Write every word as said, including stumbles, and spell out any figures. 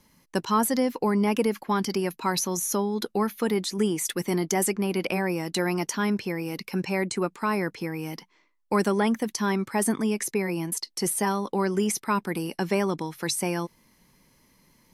The positive or negative quantity of parcels sold or footage leased within a designated area during a time period compared to a prior period, or the length of time presently experienced to sell or lease property available for sale.